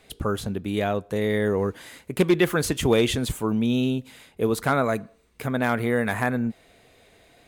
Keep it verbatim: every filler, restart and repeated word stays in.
person to be out there, or it could be different situations. For me, it was kind of like coming out here and I hadn't